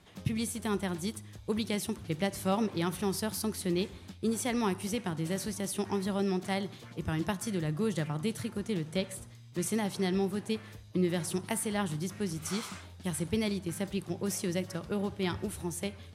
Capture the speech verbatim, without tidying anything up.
Publicité interdite, obligations pour les plateformes et influenceurs sanctionnés, initialement accusés par des associations environnementales et par une partie de la gauche d'avoir détricoté le texte, le Sénat a finalement voté une version assez large du dispositif, car ces pénalités s'appliqueront aussi aux acteurs européens ou français